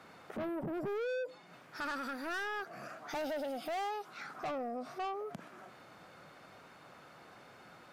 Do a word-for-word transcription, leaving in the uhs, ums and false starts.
Hoo hoo hoo, ha ha ha, hey hey hey, ho ho.